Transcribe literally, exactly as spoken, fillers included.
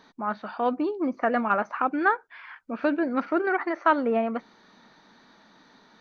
مع صحابي نسلم على اصحابنا. المفروض المفروض نروح نصلي يعني، بس